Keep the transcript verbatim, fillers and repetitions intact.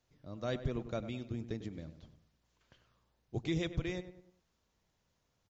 andai pelo caminho do entendimento. O que repreende